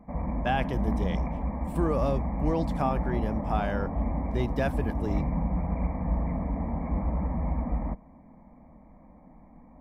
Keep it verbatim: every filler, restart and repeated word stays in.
back in the day. For a world-conquering empire, they definitely